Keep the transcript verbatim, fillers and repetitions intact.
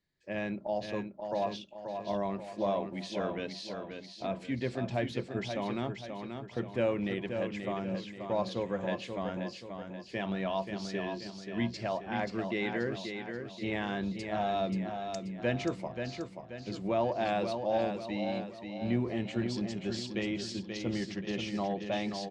and also and across, across our own flow. We service, service a few different types of persona, persona crypto, native hedge funds, crossover hedge funds, family offices, retail aggregators, and um, venture funds, venture funds, as well as all the new entrants into the space, some of your traditional banks,